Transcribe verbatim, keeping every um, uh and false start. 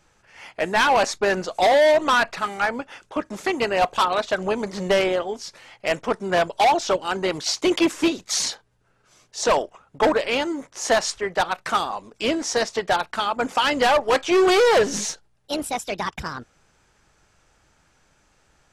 And now I spends all my time putting fingernail polish on women's nails and putting them also on them stinky feets. So, go to Ancestor dot com, Ancestor dot com, and find out what you is. Ancestor dot com.